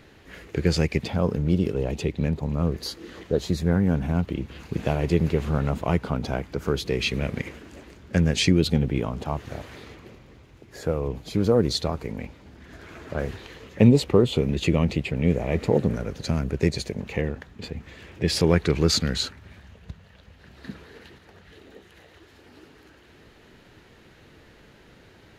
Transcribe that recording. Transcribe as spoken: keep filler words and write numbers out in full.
because I could tell immediately, I take mental notes, that she's very unhappy with that I didn't give her enough eye contact the first day she met me, and that she was going to be on top of that. So she was already stalking me, right? And this person, the Qigong teacher, knew that. I told them that at the time, but they just didn't care. You see, they're selective listeners.